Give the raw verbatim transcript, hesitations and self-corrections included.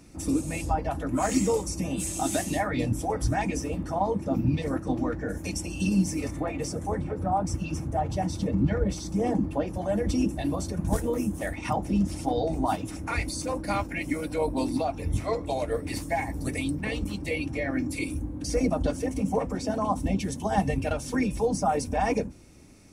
Food made by Doctor Marty Goldstein, a veterinarian. Forbes magazine called the Miracle Worker. It's the easiest way to support your dog's easy digestion, nourished skin, playful energy, and most importantly, their healthy, full life. I'm so confident your dog will love it. Your order is back with a ninety day guarantee. Save up to fifty-four percent off Nature's Blend and get a free full-size bag of